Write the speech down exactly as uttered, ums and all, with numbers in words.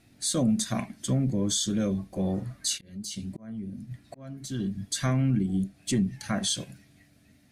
宋敞，中国十六国前秦官员，官至昌黎郡太守。